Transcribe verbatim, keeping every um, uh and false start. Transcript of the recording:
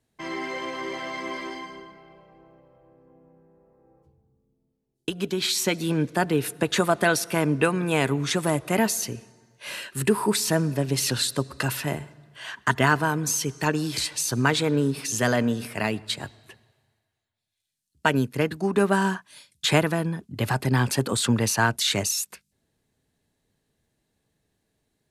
I když sedím tady v pečovatelském domě růžové terasy, v duchu jsem ve Whistle Stop Café a dávám si talíř smažených zelených rajčat. Paní Threadgoodová, červen devatenáct set osmdesát šest.